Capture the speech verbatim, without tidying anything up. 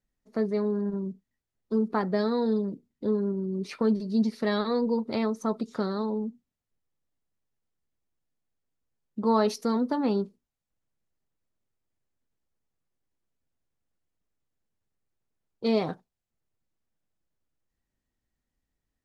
fazer um, um empadão, um escondidinho de frango, é, um salpicão. Gosto, amo também. É,